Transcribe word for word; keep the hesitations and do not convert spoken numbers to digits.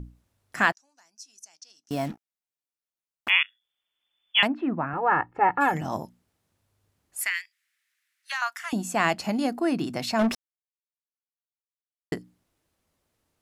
卡通玩具在这边，玩具娃娃在二楼。三，要看一下陈列柜里的商品。